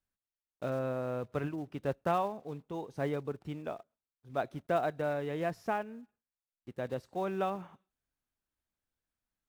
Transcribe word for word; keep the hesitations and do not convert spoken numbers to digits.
uh, perlu kita tahu untuk saya bertindak. Sebab kita ada yayasan, kita ada sekolah,